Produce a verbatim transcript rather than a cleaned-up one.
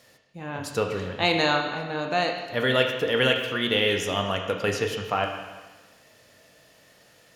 Yeah. I'm still dreaming. I know, I know that. Every like th- every like three days on like the PlayStation five.